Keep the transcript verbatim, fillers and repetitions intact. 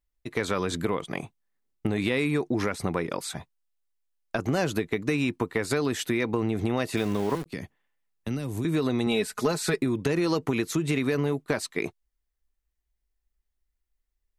и казалась грозной. Но я ее ужасно боялся. Однажды, когда ей показалось, что я был невнимателен на уроке, она вывела меня из класса и ударила по лицу деревянной указкой.